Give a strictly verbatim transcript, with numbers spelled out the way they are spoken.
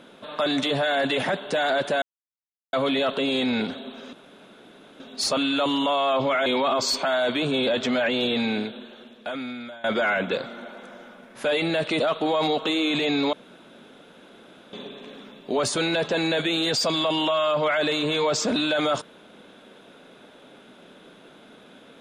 الجهاد حتى أتاه اليقين صلى الله عليه وأصحابه أجمعين. أما بعد، فإنك أقوم قيل وسنة النبي صلى الله عليه وسلم